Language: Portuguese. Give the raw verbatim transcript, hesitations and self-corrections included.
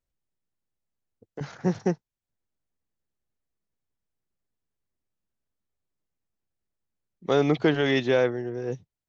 Mano, eu nunca joguei de Ivern, velho.